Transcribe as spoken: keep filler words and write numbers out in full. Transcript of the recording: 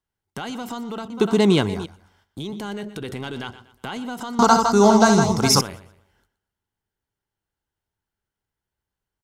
大和ファンドラッププレミアムやインターネットで手軽な大和ファンドラップオンラインを取り揃え、